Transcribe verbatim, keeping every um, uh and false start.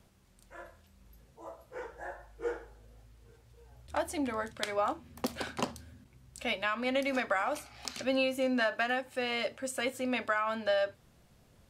That seemed to work pretty well. Okay, now I'm going to do my brows. I've been using the Benefit Precisely My Brow in the